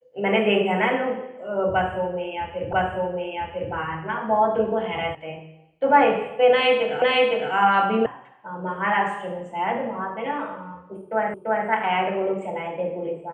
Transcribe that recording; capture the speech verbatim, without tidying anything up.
मैंने देखा ना लोग बसों में या फिर बसों में या फिर बाहर ना बहुत उनको हैराते हैं। तो भाई इस पे ना एक ना एक अभी महाराष्ट्र में शायद वहाँ पे ना कुछ तो तो ऐसा ऐड वो लोग चलाए थे पुलिस वाले।